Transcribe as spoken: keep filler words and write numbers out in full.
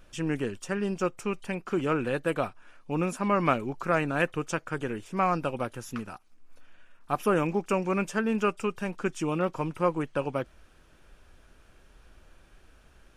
십육일 챌린저 투 탱크 열네 대가 오는 삼월 말 우크라이나에 도착하기를 희망한다고 밝혔습니다. 앞서 영국 정부는 챌린저 투 탱크 지원을 검토하고 있다고 밝혔습니다.